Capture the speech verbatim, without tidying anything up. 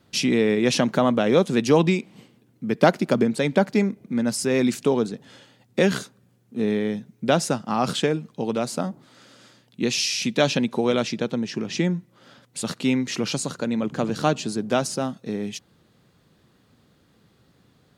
שיש שם כמה בעיות, וג'ורדי בטקטיקה, באמצעים טקטיים, מנסה לפתור את זה. איך דסה, האח של אור דסה, יש שיטה שאני קורא לה שיטת המשולשים, משחקים שלושה שחקנים על קו אחד, שזה דסה,